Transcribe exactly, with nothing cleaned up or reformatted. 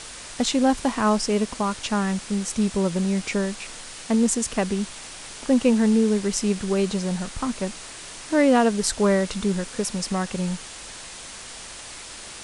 As she left the house, eight o'clock chimed from the steeple of a near church, and Missus Kebby, clinking her newly received wages in her pocket, hurried out of the square to do her Christmas marketing.